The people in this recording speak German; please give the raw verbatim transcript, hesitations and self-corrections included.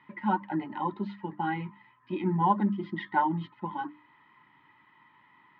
Eckhart an den Autos vorbei, die im morgendlichen Stau nicht voran.